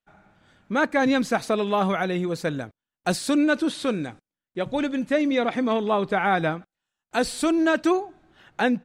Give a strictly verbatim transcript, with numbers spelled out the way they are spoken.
ما كان يمسح صلى الله عليه وسلم. السنة السنة. يقول ابن تيمية رحمه الله تعالى: السنة أن